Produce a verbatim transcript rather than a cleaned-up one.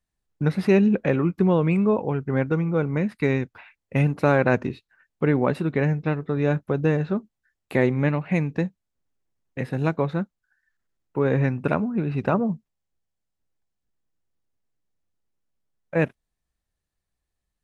No sé si es el, el último domingo o el primer domingo del mes que es entrada gratis. Pero igual, si tú quieres entrar otro día después de eso, que hay menos gente, esa es la cosa, pues entramos y visitamos. A ver,